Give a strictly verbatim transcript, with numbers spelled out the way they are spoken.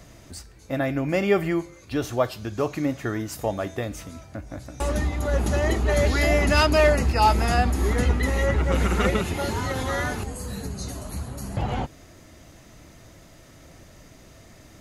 And I know many of you just watch the documentaries for my dancing. We're in America, man! We're in America!